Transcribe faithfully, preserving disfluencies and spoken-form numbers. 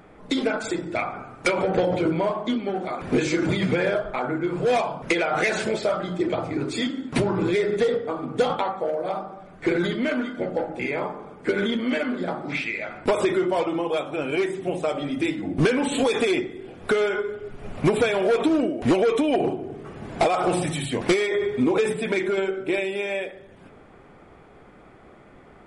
inacceptable, un comportement immoral. M. Privert a le devoir et la responsabilité patriotique pour le rester en dans accord là que lui-même lui concocté, hein, que lui-même lui accouché. Parce que le Parlement doit prendre responsabilité. Mais nous souhaitons que nous fassions un retour, un retour à la Constitution. Et nous estimons que gagner